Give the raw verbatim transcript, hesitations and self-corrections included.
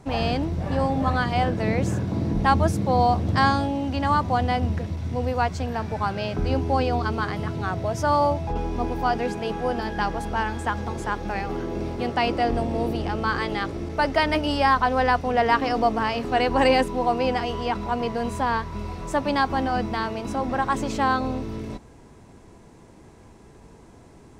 Yung mga elders. Tapos po, ang ginawa po, nag-movie watching lang po kami. Yun po yung ama-anak nga po. So, magpo-Father's Day po noon. Tapos parang saktong-sakto yung, yung title ng movie, Ama-anak. Pagka nag-iiyakan, wala pong lalaki o babae. Pare-parehas po kami, naiiyak kami dun sa, sa pinapanood namin. Sobra kasi siyang